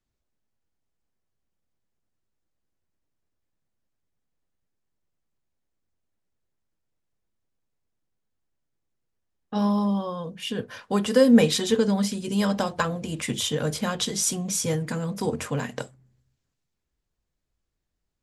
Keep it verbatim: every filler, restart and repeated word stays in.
哦，是，我觉得美食这个东西一定要到当地去吃，而且要吃新鲜，刚刚做出来的。